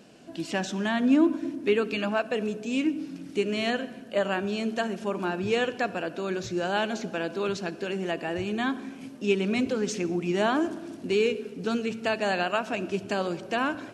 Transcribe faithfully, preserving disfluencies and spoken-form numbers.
quizás un año, pero que nos va a permitir tener herramientas de forma abierta para todos los ciudadanos y para todos los actores de la cadena y elementos de seguridad de dónde está cada garrafa, en qué estado está.